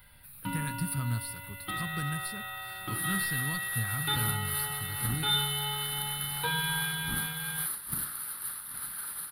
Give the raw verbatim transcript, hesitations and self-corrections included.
تفهم نفسك وتتقبل نفسك وفي نفس الوقت تعبر عن نفسك. إذا خليك